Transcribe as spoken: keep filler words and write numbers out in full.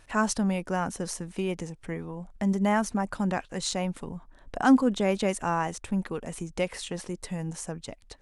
cast on me a glance of severe disapproval, and denounced my conduct as shameful, but Uncle J J's eyes twinkled as he dexterously turned the subject.